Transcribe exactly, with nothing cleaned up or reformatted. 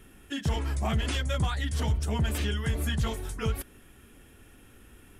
Each up, I me name them a each up. Show me skill wins each up. Blood